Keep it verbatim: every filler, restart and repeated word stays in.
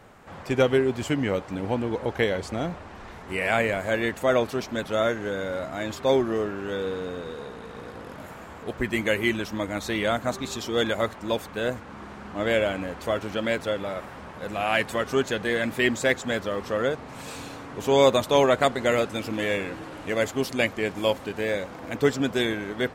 Titta vi ute i svimjhöllene, och hon är okej okay, ne? Ja, ja, här är två komma fem meter, uh, en stor uh, uppbyggningar hill som man kan säga, kanske inte så väldigt högt loftet. Man vet en två komma tre meter eller eller nej, två komma tre, det är en fem sex meter också rätt. Och så den stora campingarhöllen som är jag vet inte hur länge det är loftet, det är en touch meter